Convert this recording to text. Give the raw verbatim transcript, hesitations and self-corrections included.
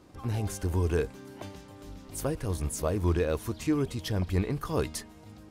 Hengste wurde. zweitausendzwei wurde er Futurity Champion in Kreuth.